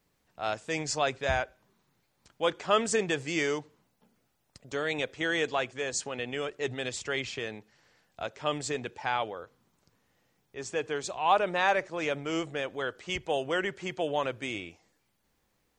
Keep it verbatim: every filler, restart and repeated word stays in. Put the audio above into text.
uh, things like that. What comes into view during a period like this when a new administration uh, comes into power is that there's automatically a movement where people, where do people want to be?